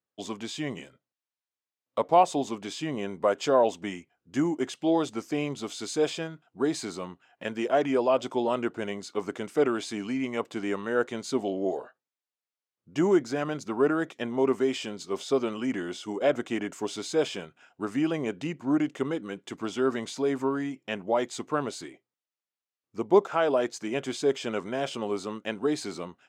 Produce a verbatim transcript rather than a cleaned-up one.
of Disunion. Apostles of Disunion by Charles B. Dew explores the themes of secession, racism, and the ideological underpinnings of the Confederacy leading up to the American Civil War. Dew examines the rhetoric and motivations of Southern leaders who advocated for secession, revealing a deep-rooted commitment to preserving slavery and white supremacy. The book highlights the intersection of nationalism and racism,